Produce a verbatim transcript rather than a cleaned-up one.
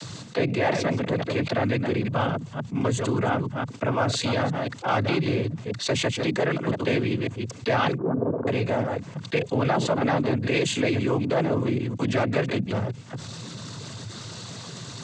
ਤੇ ਗੈਰ ਸੰਗਠਿਤ ਖੇਤਰਾਂ ਦੇ ਗਰੀਬਾਂ, ਮਜ਼ਦੂਰਾਂ, ਪ੍ਰਵਾਸੀਆਂ ਆਦਿ ਦੇ ਸਸ਼ਕਤੀਕਰਨ ਉੱਤੇ ਵੀ ਧਿਆਨ ਕਰੇਗਾ ਤੇ ਉਹਨਾਂ ਸਭਨਾਂ ਦੇ ਦੇਸ਼ ਲਈ ਯੋਗਦਾਨ ਨੂੰ ਵੀ ਉਜਾਗਰ ਕੀਤਾ।